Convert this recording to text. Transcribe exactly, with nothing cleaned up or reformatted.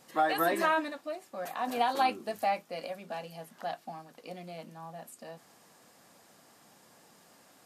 Right, There's right. a time and a place for it. I mean, Absolutely. I like the fact that everybody has a platform with the internet and all that stuff.